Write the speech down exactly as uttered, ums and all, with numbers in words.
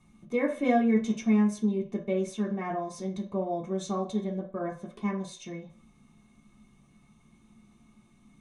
Their failure to transmute the baser metals into gold resulted in the birth of chemistry.